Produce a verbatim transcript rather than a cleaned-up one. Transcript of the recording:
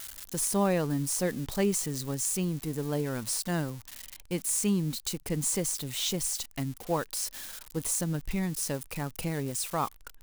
The soil in certain places was seen through the layer of snow. It seemed to consist of schist and quartz, with some appearance of calcareous rock.